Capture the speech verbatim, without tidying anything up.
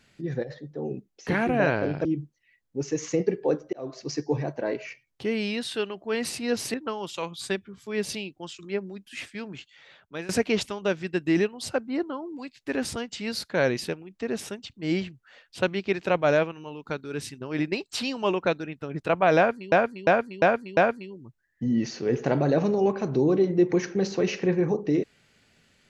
Universo, então sempre dá Cara, conta que você sempre pode ter algo se você correr atrás. que isso, eu não conhecia assim, não. Eu só sempre fui assim, consumia muitos filmes. Mas essa questão da vida dele eu não sabia, não. Muito interessante isso, cara. Isso é muito interessante mesmo. Sabia que ele trabalhava numa locadora assim, não. Ele nem tinha uma locadora, então. Ele trabalhava em trabalhava em- trabalhava em- trabalhava em- trabalhava em uma. Isso, ele trabalhava na locadora e depois começou a escrever roteiro.